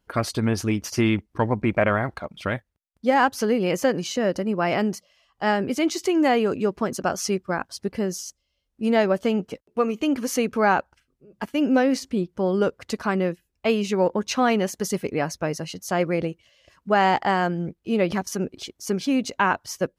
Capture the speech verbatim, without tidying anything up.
customers leads to probably better outcomes, right? Yeah, absolutely. It certainly should anyway. And um, it's interesting there, your, your points about super apps, because, you know, I think when we think of a super app, I think most people look to kind of Asia or, or China specifically, I suppose I should say, really, where, um, you know, you have some some huge apps that